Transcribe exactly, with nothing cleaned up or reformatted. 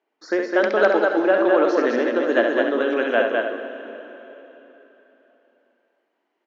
Tanto la postura como los elementos del atuendo del retrato.